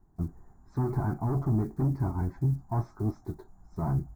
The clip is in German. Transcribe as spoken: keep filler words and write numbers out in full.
sollte ein Auto mit Winterreifen ausgerüstet sein.